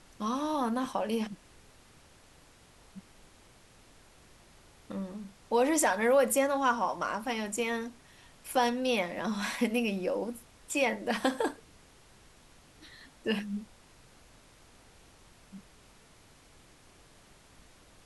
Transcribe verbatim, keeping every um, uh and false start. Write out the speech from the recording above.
哦，那好厉害。嗯，我是想着如果煎的话好麻烦，要煎翻面，然后还那个油溅的。对，